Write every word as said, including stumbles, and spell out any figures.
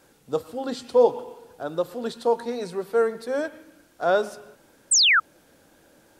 The foolish talk. And the foolish talk here is referring to as